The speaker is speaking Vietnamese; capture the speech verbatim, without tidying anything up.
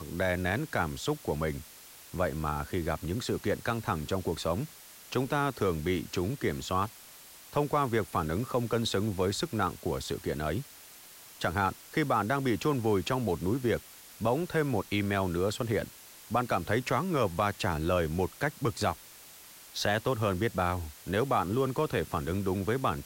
đè nén cảm xúc của mình. Vậy mà khi gặp những sự kiện căng thẳng trong cuộc sống, chúng ta thường bị chúng kiểm soát thông qua việc phản ứng không cân xứng với sức nặng của sự kiện ấy. Chẳng hạn, khi bạn đang bị chôn vùi trong một núi việc, bỗng thêm một email nữa xuất hiện. Bạn cảm thấy choáng ngợp và trả lời một cách bực dọc. Sẽ tốt hơn biết bao nếu bạn luôn có thể phản ứng đúng với bản